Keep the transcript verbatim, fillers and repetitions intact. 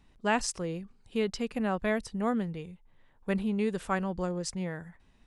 Lastly, he had taken Albert to Normandy when he knew the final blow was near.